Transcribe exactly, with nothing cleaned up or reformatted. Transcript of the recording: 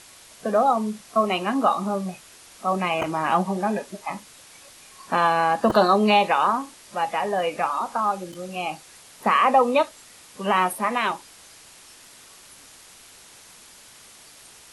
Tôi đố ông câu này ngắn gọn hơn nè. Câu này mà ông không đoán được nữa cả. À, tôi cần ông nghe rõ và trả lời rõ to dùm tôi nghe. Xã đông nhất là xã nào?